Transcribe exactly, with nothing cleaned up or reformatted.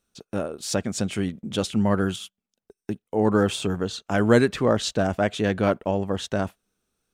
uh, second century Justin Martyr's order of service. I read it to our staff. Actually, I got all of our staff